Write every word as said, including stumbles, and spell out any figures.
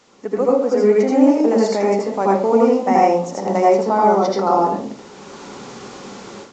The book was originally illustrated by Pauline Baynes and later by Roger Garland.